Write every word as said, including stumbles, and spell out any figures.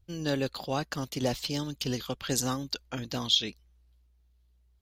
Personne ne le croit quand il affirme qu'il représente un danger.